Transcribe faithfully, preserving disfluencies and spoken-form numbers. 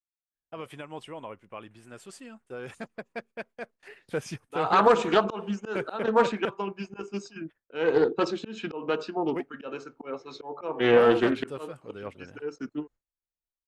Ah bah finalement, tu vois, on aurait pu parler business aussi, hein. T'as- Parce que Ah, t'as- ah, moi, je suis grave dans le business. Ah, mais moi, je suis grave dans le business aussi. Euh, euh, parce que je, je suis dans le bâtiment, donc Oui, on peut garder cette conversation encore. Mais ouais, euh, ouais, bah j'ai j'ai tout à plein de fait. Ouais, d'ailleurs, profils je l'ai. business et tout.